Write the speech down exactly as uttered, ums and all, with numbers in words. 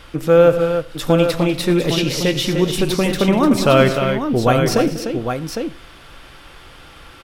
for twenty twenty-two as she said she would for twenty twenty-one. So we'll wait and see. We'll wait and see.